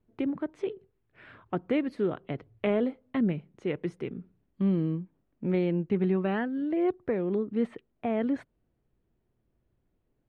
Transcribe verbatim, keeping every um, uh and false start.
demokrati. Og det betyder, at alle er med til at bestemme. Mm. Men det vil jo være lidt bøvlet, hvis alle